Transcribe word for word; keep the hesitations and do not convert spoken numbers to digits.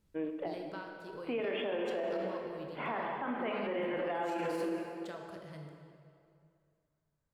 theater shows that have something that is of value